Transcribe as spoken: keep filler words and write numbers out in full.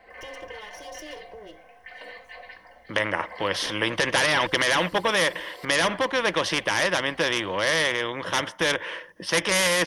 Tienes que probar sí o sí el cuy. Venga, pues lo intentaré, aunque me da un poco de me da un poco de cosita, ¿eh? También te digo, ¿eh? Un hámster, sé que